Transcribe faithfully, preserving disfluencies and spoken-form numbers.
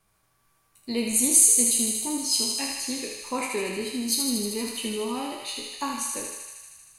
L'exis est une condition active proche de la définition d'une vertu morale chez Aristote.